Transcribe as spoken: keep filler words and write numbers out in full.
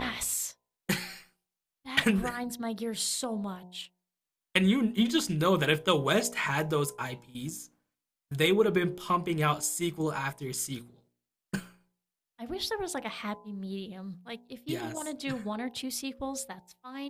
Yes. That grinds my gears so much. And you you just know that if the West had those I Ps, they would have been pumping out sequel after sequel. I wish there was like a happy medium. Like if you yes. want to do one or two sequels, that's fine.